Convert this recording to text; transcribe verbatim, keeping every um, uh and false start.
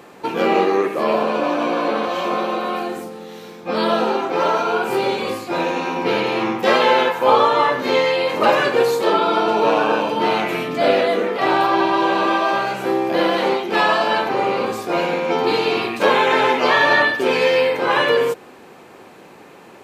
never dies. A rose is standing there for me, where the snowman never dies. And God will spend eternity where the